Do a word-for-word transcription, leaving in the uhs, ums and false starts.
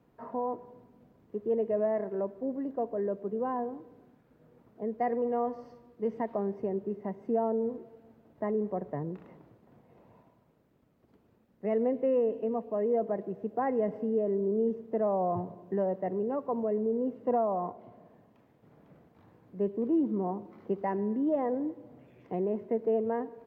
Que tiene que ver lo público con lo privado en términos de esa concientización tan importante. Realmente hemos podido participar, y así el ministro lo determinó, como el ministro de Turismo, que también en este tema